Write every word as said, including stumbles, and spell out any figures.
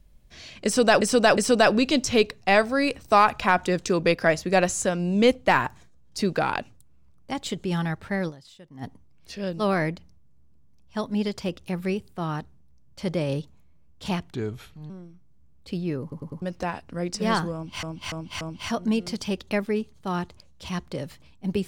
is so that so that so that we can take every thought captive to obey Christ. We got to submit that to God. That should be on our prayer list, shouldn't it? Should. Lord, help me to take every thought today captive mm. to you. Submit that right to yeah. His will. Help me to take every thought captive and be